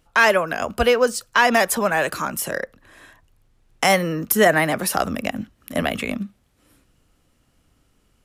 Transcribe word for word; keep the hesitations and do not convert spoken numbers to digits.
I don't know. But it was, I met someone at a concert. And then I never saw them again in my dream.